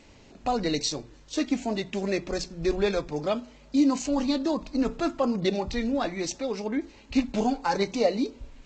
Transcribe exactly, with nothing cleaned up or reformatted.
parle d'élections. Ceux qui font des tournées pour dérouler leur programme, ils ne font rien d'autre. Ils ne peuvent pas nous démontrer, nous, à l'U S P aujourd'hui, qu'ils pourront arrêter Ali